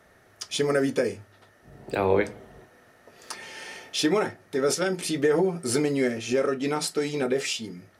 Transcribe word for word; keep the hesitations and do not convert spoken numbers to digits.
Šimone, vítej. Ahoj. Šimone, ty ve svém příběhu zmiňuješ, že rodina stojí nade vším.